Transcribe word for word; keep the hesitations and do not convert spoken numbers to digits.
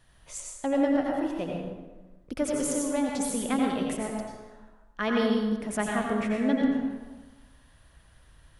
I remember everything, because it was so rare to see any except... I mean, because I happen to remember.